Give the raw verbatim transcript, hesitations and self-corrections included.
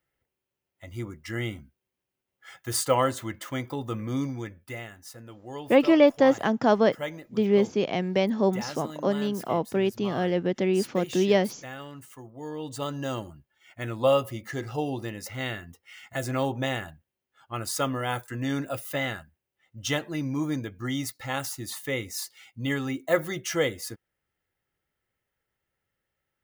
and he would dream. The stars would twinkle, the moon would dance, and the world Regulators quiet, uncovered D R C and banned Holmes from owning or operating a laboratory for two years. Bound for worlds unknown, and a love he could hold in his hand as an old man, on a summer afternoon, a fan, gently moving the breeze past his face, nearly every trace of